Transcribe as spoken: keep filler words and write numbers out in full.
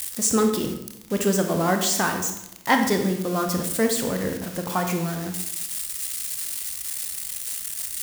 This monkey, which was of a large size, evidently belonged to the first order of the quadrumana.